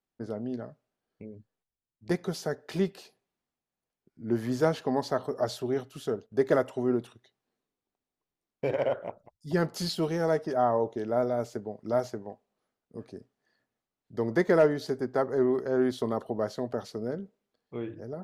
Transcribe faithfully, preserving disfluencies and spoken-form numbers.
mes amis, là, mm. dès que ça clique, le visage commence à, à sourire tout seul, dès qu'elle a trouvé le truc. Il y a un petit sourire là qui... Ah, ok, là, là, c'est bon, là, c'est bon. Ok. Donc, dès qu'elle a eu cette étape, elle, elle a eu son approbation personnelle, oui. elle a...